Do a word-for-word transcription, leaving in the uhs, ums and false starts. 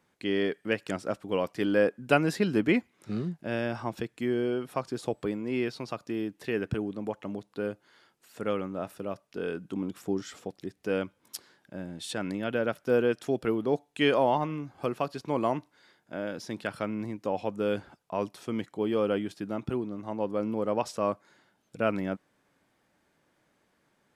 veckans F B K-lag till Dennis Hildeby. Mm. Eh, han fick ju faktiskt hoppa in i, som sagt, i tredje perioden borta mot eh, Frölunda för att eh, Dominic Fors fått lite eh, känningar där efter två perioder. Och eh, ja, han höll faktiskt nollan. Eh, sen kanske han inte hade allt för mycket att göra just i den perioden. Han hade väl några vassa räddningar.